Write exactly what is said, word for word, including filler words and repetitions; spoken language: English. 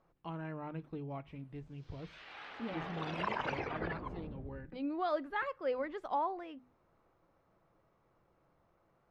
unironically watching Disney Plus yeah. this morning, so I'm not saying a word. Well, exactly. We're just all like